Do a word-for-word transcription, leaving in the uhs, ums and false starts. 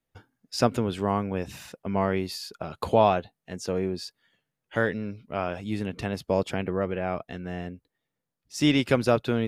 something was wrong with Amari's uh, quad, and so he was hurting, uh, using a tennis ball, trying to rub it out, and then C D comes up to him, and he